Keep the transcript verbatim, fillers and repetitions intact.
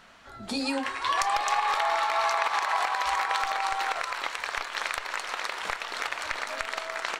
Guillaume.